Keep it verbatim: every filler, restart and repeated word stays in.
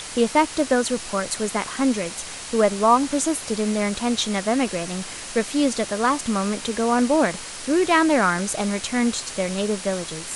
The effect of those reports was that hundreds, who had long persisted in their intention of emigrating, refused at the last moment to go on board, threw down their arms, and returned to their native villages.